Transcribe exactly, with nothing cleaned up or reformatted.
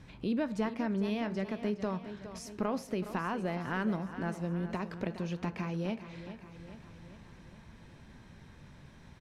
Iba vďaka mne a vďaka tejto sprostej fáze, áno, nazvem ju tak, pretože taká je,